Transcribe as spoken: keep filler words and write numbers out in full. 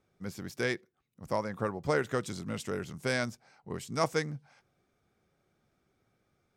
Mississippi State, with all the incredible players, coaches, administrators, and fans, we wish nothing